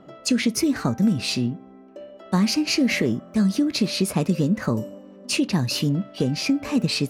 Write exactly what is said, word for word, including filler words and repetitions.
就是最好的美食。跋山涉水到优质食材的源头，去找寻原生态的食材。